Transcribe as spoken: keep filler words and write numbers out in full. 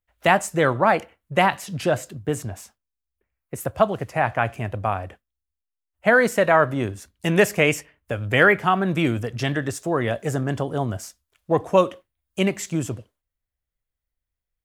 That's their right. That's just business. It's the public attack I can't abide. Harry said our views, in this case, the very common view that gender dysphoria is a mental illness, were, quote, inexcusable.